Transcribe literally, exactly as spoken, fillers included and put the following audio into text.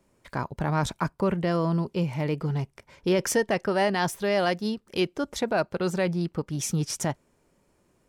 říká opravář akordeonu i heligonek. Jak se takové nástroje ladí, i to třeba prozradí po písničce.